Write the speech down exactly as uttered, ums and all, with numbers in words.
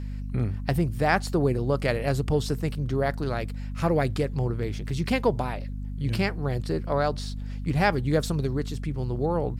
Mm. I think that's the way to look at it, as opposed to thinking directly like, how do I get motivation? Because you can't go buy it. You yeah. can't rent it, or else you'd have it. You have some of the richest people in the world